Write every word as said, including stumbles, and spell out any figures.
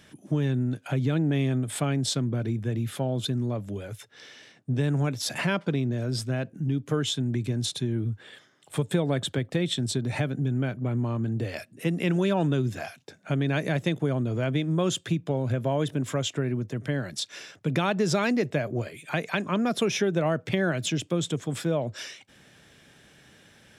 When a young man finds somebody that he falls in love with, then what's happening is that new person begins to fulfill expectations that haven't been met by mom and dad. And and we all know that. I mean, I, I think we all know that. I mean, most people have always been frustrated with their parents, but God designed it that way. I, I'm not so sure that our parents are supposed to fulfill